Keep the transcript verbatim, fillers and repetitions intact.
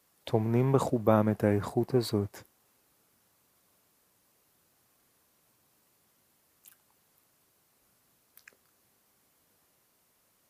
טומנים בחובם את האיכות הזאת.